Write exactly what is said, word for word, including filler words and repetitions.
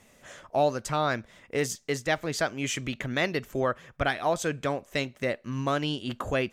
all the time is is definitely something you should be commended for, but I also don't think that money equates